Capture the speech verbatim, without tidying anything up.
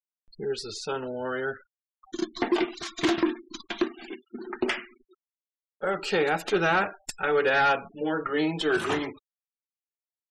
Here's the Sun Warrior. Okay, after that, I would add more greens or a green